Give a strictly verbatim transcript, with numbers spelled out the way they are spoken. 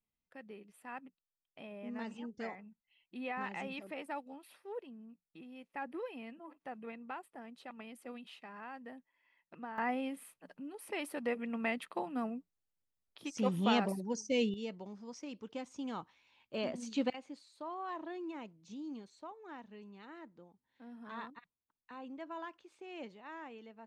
dele, sabe? É, na Mas minha então, perna. E a- mas aí então, fez alguns furinhos. E tá doendo, tá doendo bastante. Amanheceu inchada. Mas não sei se eu devo ir no médico ou não. O que que eu sim, é bom faço? você ir, é bom você ir, porque assim, ó, é, se Hum, tivesse só arranhadinho, só um arranhado, a- Aham. a- ainda vai lá que seja, ah, ele vai